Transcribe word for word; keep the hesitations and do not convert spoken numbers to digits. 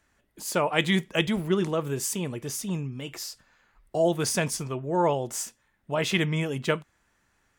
So I do I do really love this scene. Like, this scene makes all the sense in the world why she'd immediately jump.